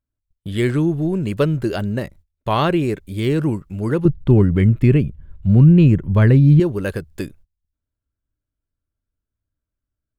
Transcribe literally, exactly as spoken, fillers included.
எழூஉ நிவந்துஅன்ன பாரேர் ஏறுழ் முழவுத்தோள் வெண்திரை முந்நீர் வளைஇய உலகத்து